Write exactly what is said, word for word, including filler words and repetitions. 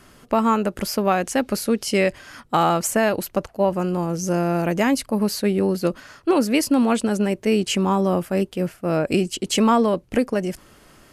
Пропаганда просуває. Це, по суті, все успадковано з Радянського Союзу. Ну, звісно, можна знайти і чимало фейків, і чимало прикладів.